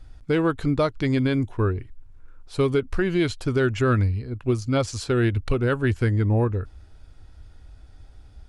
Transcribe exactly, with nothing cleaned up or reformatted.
They were conducting an inquiry, so that previous to their journey it was necessary to put everything in order.